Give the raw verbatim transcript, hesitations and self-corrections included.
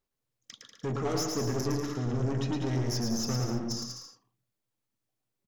They crossed the desert for another two days in silence.